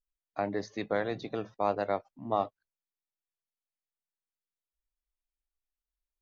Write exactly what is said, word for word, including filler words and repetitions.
and is the biological father of Mark.